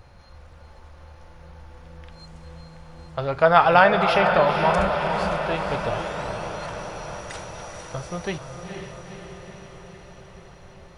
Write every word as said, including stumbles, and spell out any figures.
Also kann er alleine die Schächte aufmachen. Das ist natürlich bitter. Das ist natürlich...